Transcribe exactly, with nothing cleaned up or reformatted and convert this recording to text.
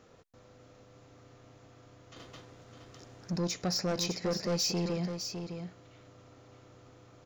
Дочь посла, четвертая серия.